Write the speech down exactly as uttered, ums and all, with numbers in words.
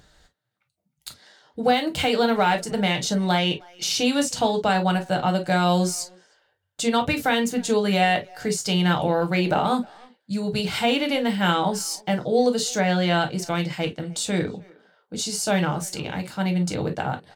When Caitlin arrived at the mansion late, she was told by one of the other girls, do not be friends with Juliet, Christina or Ariba. You will be hated in the house and all of Australia is going to hate them too, which is so nasty. I can't even deal with that.